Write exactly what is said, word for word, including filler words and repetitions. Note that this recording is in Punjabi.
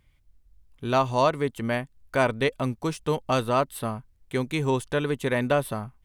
ਲਾਹੌਰ ਵਿਚ ਮੈਂ ਘਰ ਦੇ ਅੰਕੁਸ਼ ਤੋਂ ਆਜ਼ਾਦ ਸਾਂ, ਕਿਉਂਕਿ ਹੋਸਟਲ ਵਿਚ ਰਹਿੰਦਾ ਸਾਂ.